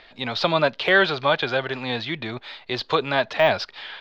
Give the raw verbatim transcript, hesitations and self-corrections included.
you know, someone that cares as much as evidently as you do is put in that task.